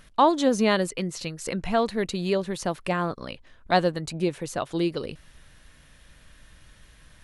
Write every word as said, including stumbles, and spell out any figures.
All Josiana's instincts impelled her to yield herself gallantly, rather than to give herself legally.